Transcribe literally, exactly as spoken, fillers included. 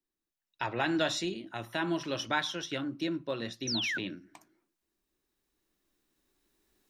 hablando así, alzamos los vasos y a un tiempo les dimos fin.